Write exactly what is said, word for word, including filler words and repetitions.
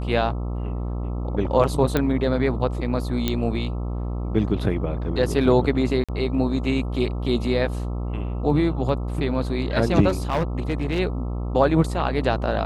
किया, बिल्कुल। और सोशल मीडिया में भी बहुत फेमस हुई ये मूवी। बिल्कुल सही बात है। बिल्कुल जैसे सही लोगों के बीच एक एक मूवी थी के के जी एफ, हम्म, वो भी बहुत फेमस हुई। हाँ ऐसे मतलब जी साउथ धीरे धीरे बॉलीवुड से आगे जाता रहा।